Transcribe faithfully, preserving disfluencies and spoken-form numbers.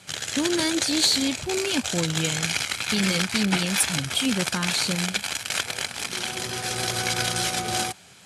图能及时扑灭火源，并能避免惨剧的发生。